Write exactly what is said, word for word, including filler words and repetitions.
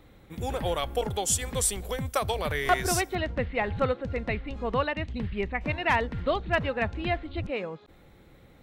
Una hora por doscientos cincuenta dólares. Aprovecha el especial, solo sesenta y cinco dólares, limpieza general, dos radiografías y chequeos.